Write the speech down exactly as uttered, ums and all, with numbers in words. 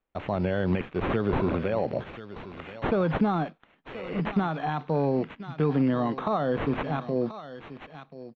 on there and make the services available. So it's not it's not Apple building their own cars, it's Apple